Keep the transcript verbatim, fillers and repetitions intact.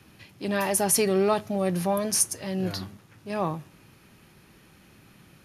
you know, as I said, a lot more advanced and, yeah. yeah.